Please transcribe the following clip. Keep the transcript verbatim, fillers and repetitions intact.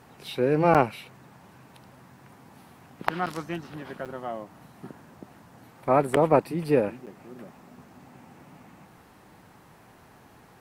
Trzymasz. Trzymasz, bo zdjęcie się nie wykadrowało. Patrz, zobacz, idzie. Idzie, kurde.